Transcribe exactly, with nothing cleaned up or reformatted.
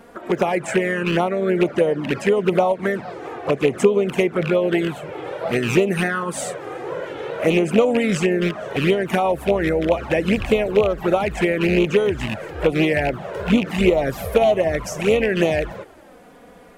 with I TRAN, not only with their material development, but their tooling capabilities. It is in-house. And there's no reason, if you're in California, what, that you can't work with I TRAN in New Jersey, because we have U P S, FedEx, the internet.